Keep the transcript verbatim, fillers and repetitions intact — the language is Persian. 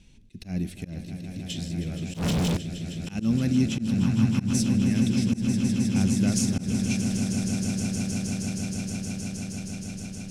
که تعریف کردیم یه چیزی براش الان ولی یه چیزی انسانیت از دست